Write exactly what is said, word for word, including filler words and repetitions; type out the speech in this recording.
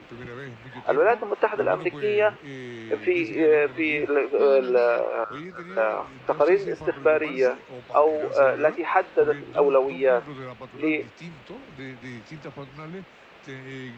الولايات المتحدة الأمريكية في في التقارير الاستخبارية أو التي حددت الأولويات